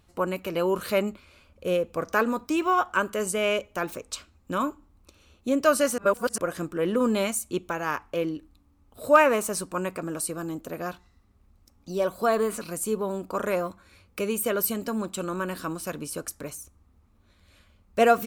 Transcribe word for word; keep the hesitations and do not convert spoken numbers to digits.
pone que le urgen eh, por tal motivo antes de tal fecha, ¿no? Y entonces, por ejemplo, el lunes y para el jueves se supone que me los iban a entregar. Y el jueves recibo un correo que dice, lo siento mucho, no manejamos servicio express. Pero